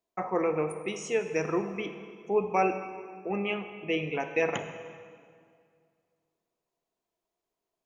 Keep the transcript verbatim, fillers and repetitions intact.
bajo los auspicios de Rugby Football Union de Inglaterra.